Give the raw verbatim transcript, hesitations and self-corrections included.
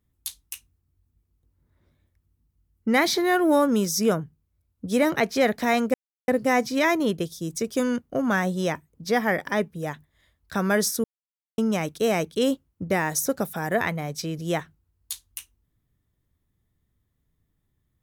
National War Museum gidan ajiyar kayan gargajiya ne da ke cikin Umuahia, Jihar Abia, kamar su kayan yaƙe-yaƙe da suka faru a Najeriya.